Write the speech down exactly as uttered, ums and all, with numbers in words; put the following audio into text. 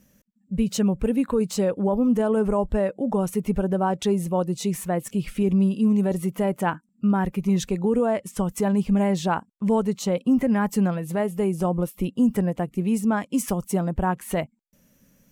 Bićemo prvi koji će u ovom delu Evrope ugostiti predavače iz vodećih svetskih firmi i univerziteta, marketinške gurue socijalnih mreža, vodeće internacionalne zvezde iz oblasti internet aktivizma i socijalne prakse.